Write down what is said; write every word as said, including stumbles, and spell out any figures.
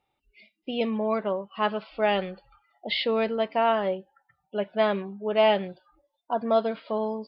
Be immortal, have a friend, Assured like I, like them, would end At mother fold